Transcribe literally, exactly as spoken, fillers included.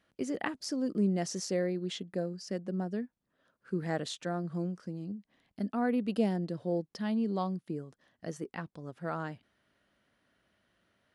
"Is it absolutely necessary we should go?" said the mother, who had a strong home-clinging, and already began to hold tiny Longfield as the apple of her eye.